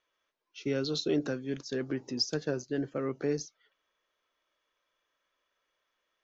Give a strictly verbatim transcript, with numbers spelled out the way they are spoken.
She has also interviewed celebrities such as Jennifer Lopez.